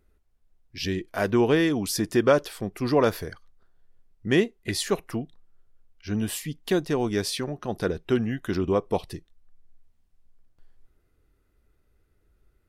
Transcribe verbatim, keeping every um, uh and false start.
J'ai adoré où ces Thébates font toujours l'affaire. Mais, et surtout, je ne suis qu'interrogation quant à la tenue que je dois porter.